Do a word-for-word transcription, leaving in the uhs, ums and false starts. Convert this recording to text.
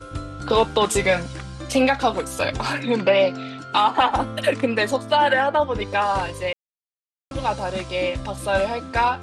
그것도 지금 생각하고 있어요. 근데 아 근데 석사를 하다 보니까 이제 가 다르게 박사를 할까